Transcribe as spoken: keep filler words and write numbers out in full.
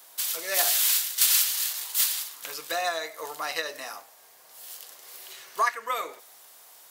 Look at that. There's a bag over my head now. Rock and roll.